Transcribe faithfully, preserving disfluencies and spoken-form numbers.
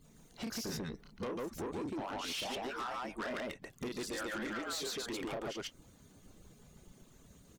Excellent. Both working on Shanghai Red. Is there a new series being published?